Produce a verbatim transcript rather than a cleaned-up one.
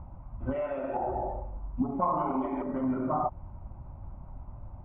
créé ko mu formé wu nekk benn sax